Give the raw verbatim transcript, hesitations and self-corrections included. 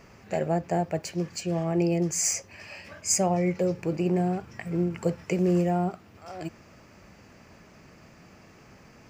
తర్వాత పచ్చిమిర్చి, onions, salt, పుదీనా అండ్ కొత్తిమీర,